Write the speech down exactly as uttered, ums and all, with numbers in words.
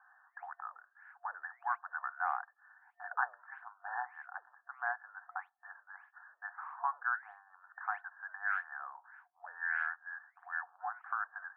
Totally. Whether they work with him or not. And I can just imagine, I can just imagine this, this, this, this Hunger Games kind of scenario where this, where one person is